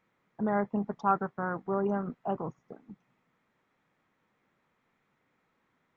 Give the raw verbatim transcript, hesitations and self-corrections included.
American photographer William Eggleston.